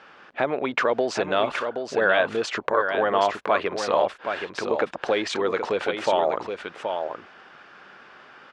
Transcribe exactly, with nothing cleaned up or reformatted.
Haven't we troubles Haven't enough? We troubles Whereat enough? Mister Parker Whereat went, Mister Off, by himself, by himself to look at the place where the cliff had fallen.